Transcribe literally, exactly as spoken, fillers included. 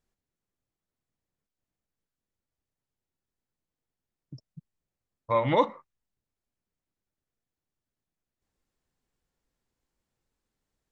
¿Cómo?